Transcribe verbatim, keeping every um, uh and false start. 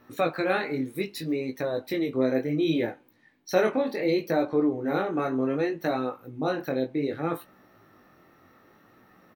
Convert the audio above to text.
fakra il-vittmi ta' tieni gwerra dinjija. Sa rapport A ta' Koruna mal-monument ta' Malta Rebbieħa